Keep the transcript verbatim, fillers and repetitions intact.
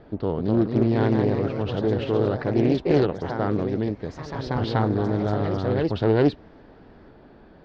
Negli ultimi anni ero responsabile solo dell'Accademia di Spedolo, quest'anno ovviamente passando nella responsabilità di